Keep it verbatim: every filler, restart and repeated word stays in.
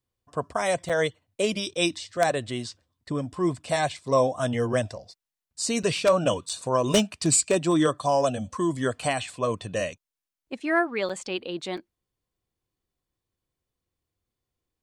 proprietary eighty-eight strategies to improve cash flow on your rentals. See the show notes for a link to schedule your call and improve your cash flow today. If you're a real estate agent,